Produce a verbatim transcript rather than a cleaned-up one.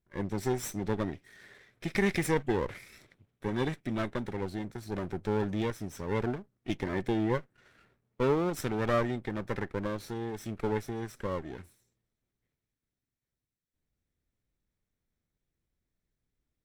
Entonces me toca a mí. ¿Qué crees que sea peor? ¿Tener espinaca entre los dientes durante todo el día sin saberlo y que nadie te diga? ¿O saludar a alguien que no te reconoce cinco veces cada día?